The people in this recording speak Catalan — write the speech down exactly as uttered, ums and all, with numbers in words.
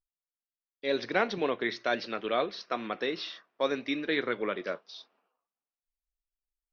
Els grans monocristalls naturals, tanmateix, poden tenir irregularitats.